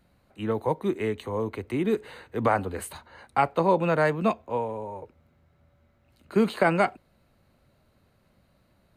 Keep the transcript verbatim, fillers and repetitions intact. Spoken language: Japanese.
色濃く影響を受けているバンドですと。アットホームなライブの空気感が